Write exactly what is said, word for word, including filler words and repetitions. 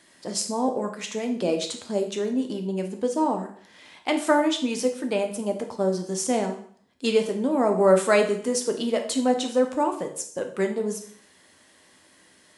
A small orchestra engaged to play during the evening of the bazaar, and furnished music for dancing at the close of the sale. Edith and Nora were afraid that this would eat up too much of their profits, but Brenda was